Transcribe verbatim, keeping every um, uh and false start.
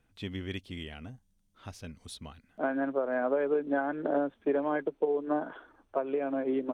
വിവരിക്കുകയാണ് ഹസൻ ഉസ്മാൻ. ഞാൻ പറയാം, അതായത് ഞാൻ സ്ഥിരമായിട്ട് പോകുന്ന പള്ളിയാണ് ഈ